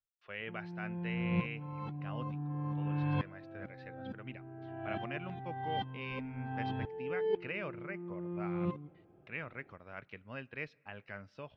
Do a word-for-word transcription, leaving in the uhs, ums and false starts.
Fue bastante caótico todo el sistema este de reservas. Pero mira, para ponerlo un poco en perspectiva, creo recordar, creo recordar que el Model tres alcanzó